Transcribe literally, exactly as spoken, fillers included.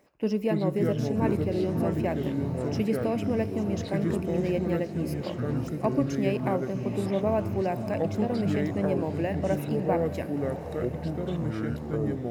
którzy w Janowie zatrzymali kierującą Fiatem, trzydziestoośmioletnią mieszkańkę gminy Jednia-Letnisko. Oprócz niej autem podróżowała dwulatka i czteromiesięczne niemowlę oraz ich babcia.